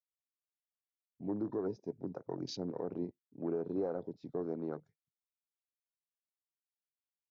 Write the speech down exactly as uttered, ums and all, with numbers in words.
Munduko beste puntako gizon horri gure herria erakutsiko genioke.